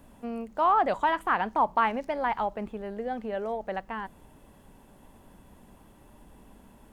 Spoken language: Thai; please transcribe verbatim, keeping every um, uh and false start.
ก็เดี๋ยวค่อยรักษากันต่อไปไม่เป็นไรเอาเป็นทีละเรื่องทีละโรคไปละกัน